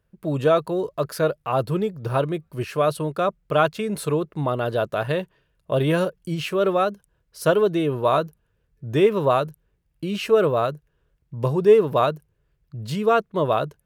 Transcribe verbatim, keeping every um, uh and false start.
पूजा को अक्सर आधुनिक धार्मिक विश्वासों का प्राचीन स्रोत माना जाता है और यह ईश्वरवाद, सर्वदेववाद, देववाद, ईश्वरवाद, बहुदेववाद, जीवात्मवाद